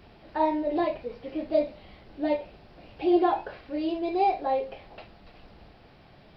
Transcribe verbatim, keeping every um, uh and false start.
um like this because there's like peanut cream in it, like